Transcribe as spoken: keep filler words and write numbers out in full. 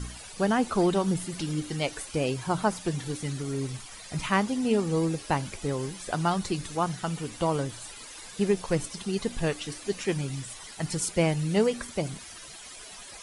When I called on Missus Lee the next day, her husband was in the room, and handing me a roll of bank bills amounting to one hundred dollars, he requested me to purchase the trimmings and to spare no expense.